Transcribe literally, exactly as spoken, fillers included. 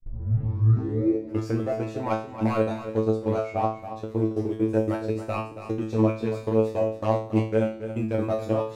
Semnătate și mai mare, pot să spun așa, începând cu utilizarea acesta, să ducem acest rost la un nivel internațional.